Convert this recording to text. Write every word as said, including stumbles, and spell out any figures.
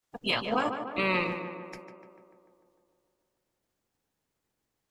Hấp dẫn quá. Ừ.